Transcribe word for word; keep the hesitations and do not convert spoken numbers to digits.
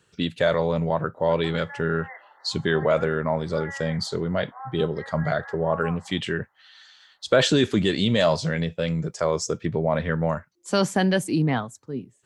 beef cattle and water quality after severe weather and all these other things. So we might be able to come back to water in the future, especially if we get emails or anything that tell us that people want to hear more. So send us emails, please.